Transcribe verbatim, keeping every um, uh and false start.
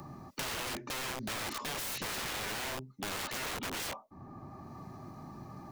C'était de la France qui avait raison de leur faire droit.